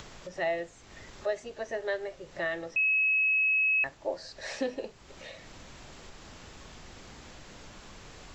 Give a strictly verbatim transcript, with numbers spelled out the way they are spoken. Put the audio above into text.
O sea, es, pues sí, pues es más mexicano. Tacos.